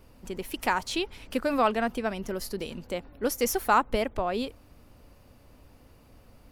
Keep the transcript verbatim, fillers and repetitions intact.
ed efficaci che coinvolgano attivamente lo studente. Lo stesso fa per poi